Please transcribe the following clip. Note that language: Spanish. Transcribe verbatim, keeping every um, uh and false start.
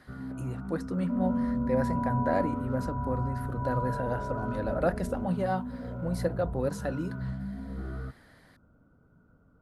y después tú mismo te vas a encantar y, y vas a poder disfrutar de esa gastronomía. La verdad es que estamos ya muy cerca de poder salir